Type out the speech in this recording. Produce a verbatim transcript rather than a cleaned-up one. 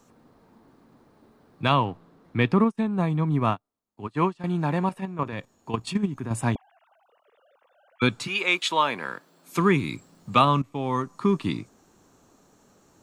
なお、メトロ線内のみはご乗車になれませんのでご注意ください。The ティーエイチ liner three bound for Kuki.